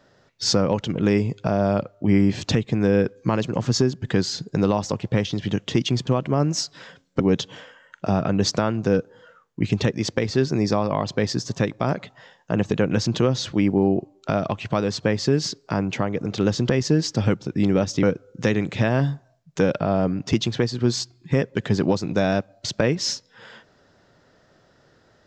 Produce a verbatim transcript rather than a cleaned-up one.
So ultimately, uh, we've taken the management offices, because in the last occupations we took teaching supply demands, but would uh, understand that we can take these spaces, and these are our spaces to take back. And if they don't listen to us, we will uh, occupy those spaces and try and get them to listen to spaces to hope that the university, but they didn't care that um, teaching spaces was hit because it wasn't their space.